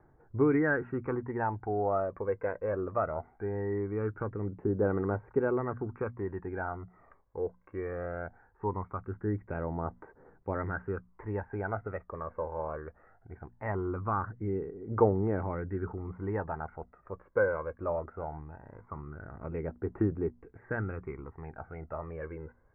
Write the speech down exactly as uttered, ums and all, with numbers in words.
Börja kika lite grann på, på vecka elva då. Det är, vi har ju pratat om det tidigare, men de här skrällarna fortsätter ju lite grann. Och eh, så någon statistik där om att bara de här tre senaste veckorna så har liksom elva i, gånger har divisionsledarna fått, fått spö av ett lag som, som har legat betydligt sämre till och som alltså inte har mer vinst,